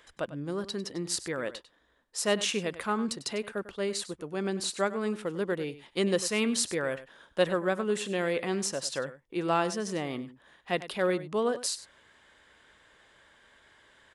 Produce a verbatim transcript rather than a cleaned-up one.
but militant in spirit, said she had come to take her place with the women struggling for liberty in the same spirit that her revolutionary ancestor, Eliza Zane, had carried bullets